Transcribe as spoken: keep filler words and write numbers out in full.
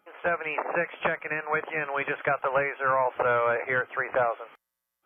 seventy-six checking in with you, and we just got the laser also uh, here at three thousand.